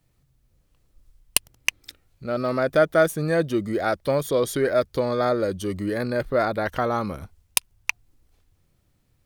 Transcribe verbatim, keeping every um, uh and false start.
Nɔnɔmetata si nye dzogoe atɔ̃ sɔsɔe etɔ̃ la le dzogoe ene ƒe aɖaka la me.